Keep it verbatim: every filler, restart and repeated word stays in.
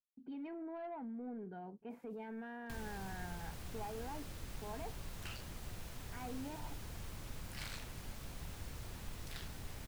Tiene un nuevo mundo que se llama Twilight Forest. Ahí es